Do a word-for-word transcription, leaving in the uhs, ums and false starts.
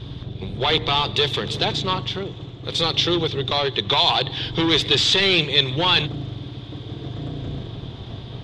wipe out difference. That's not true. That's not true with regard to God, who is the same in one